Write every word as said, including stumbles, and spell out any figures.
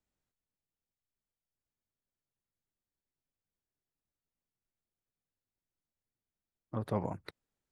اه طبعا.